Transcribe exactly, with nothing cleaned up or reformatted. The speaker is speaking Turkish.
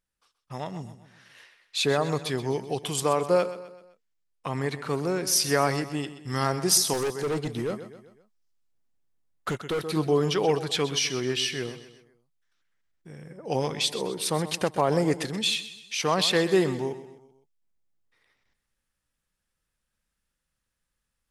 Tamam mı? Şey anlatıyor, bu otuzlarda Amerikalı siyahi bir mühendis Sovyetlere gidiyor. kırk dört yıl boyunca orada çalışıyor, yaşıyor. Ee, o işte o sonra kitap haline getirmiş. Şu an şeydeyim bu.